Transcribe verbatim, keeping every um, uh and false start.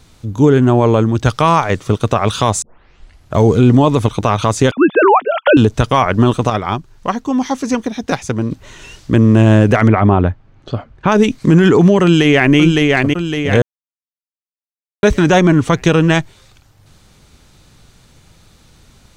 تقول إنه والله المتقاعد في القطاع الخاص أو الموظف في القطاع الخاص يقبل التقاعد من القطاع العام، راح يكون محفز يمكن حتى أحسن من من دعم العمالة. صح. هذه من الأمور اللي يعني اللي يعني اللي يعني دائما نفكر إنه